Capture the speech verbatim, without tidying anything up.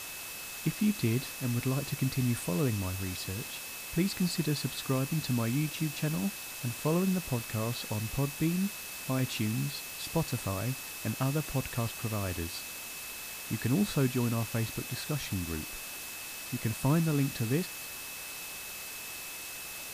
If you did and would like to continue following my research, please consider subscribing to my YouTube channel and following the podcast on Podbean, iTunes, Spotify and other podcast providers. You can also join our Facebook discussion group. You can find the link to this